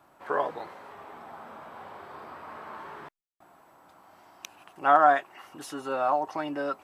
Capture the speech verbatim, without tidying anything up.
problem. Alright, this is uh, all cleaned up.